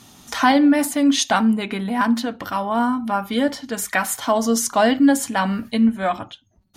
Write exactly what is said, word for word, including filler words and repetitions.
Talmessing stammende gelernte Brauer war Wirt des Gasthauses Goldenes Lamm in Wörth.